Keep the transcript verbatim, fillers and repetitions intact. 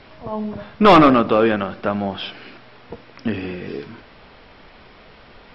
No, no, no, todavía no. Estamos... Eh,